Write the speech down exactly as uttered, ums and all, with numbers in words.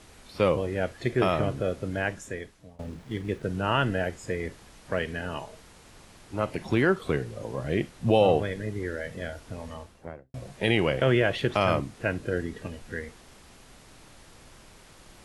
So, well, yeah, particularly um, if you want the, the MagSafe one. You can get the non-MagSafe right now. Not the clear clear, though, right? Well, oh, wait, maybe you're right. Yeah, I don't know. I don't know. Anyway. Oh, yeah, ships um, ten thirty twenty-three.